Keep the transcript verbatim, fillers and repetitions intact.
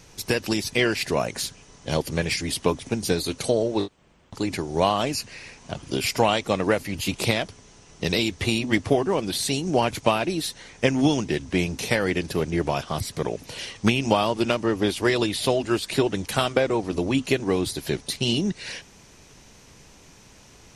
deadliest airstrikes. The Health Ministry spokesman says the toll was likely to rise after the strike on a refugee camp. An A P reporter on the scene watched bodies and wounded being carried into a nearby hospital. Meanwhile, the number of Israeli soldiers killed in combat over the weekend rose to fifteen.